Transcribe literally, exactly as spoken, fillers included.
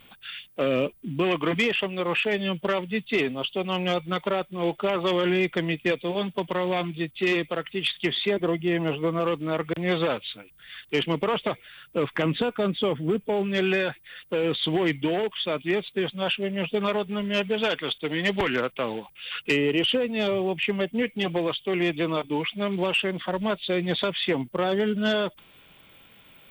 э, было грубейшим нарушением прав детей, на что нам неоднократно указывали и Комитет ООН по правам детей, и практически все другие международные организации. То есть мы просто э, в конце концов выполнили э, свой долг в соответствии с нашими международными обязательствами, не более того. И решение, в общем, отнюдь не было столь единодушным. Ваша информация не совсем правильная.